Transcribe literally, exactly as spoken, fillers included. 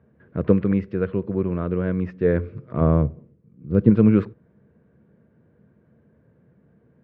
Na tomto místě za chvilku budu na druhém místě a zatímco můžu